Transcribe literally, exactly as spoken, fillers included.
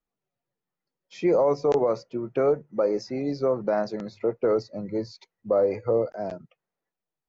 She also was tutored by a series of dancing instructors engaged by her aunt.